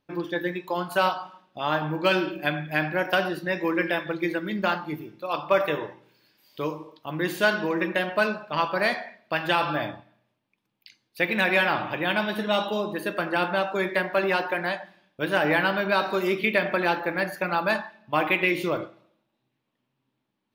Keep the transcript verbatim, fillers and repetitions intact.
पूछ रहे थे कि कौन सा आ, मुगल एम, एम्परर था जिसने गोल्डन टेम्पल की जमीन दान की थी, तो अकबर थे वो। तो अमृतसर गोल्डन टेम्पल कहाँ पर है? पंजाब में है। सेकंड हरियाणा, हरियाणा में सिर्फ आपको जैसे पंजाब में आपको एक टेम्पल याद करना है, वैसे हरियाणा में भी आपको एक ही टेम्पल याद करना है जिसका नाम है मार्केटेश्वर।